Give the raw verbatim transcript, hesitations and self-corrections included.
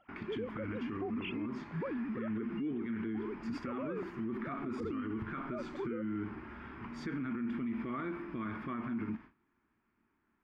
kitchen furniture or what it was. And what we're going to do to start with, we've cut this, sorry, we've cut this to seven hundred twenty-five by five hundred.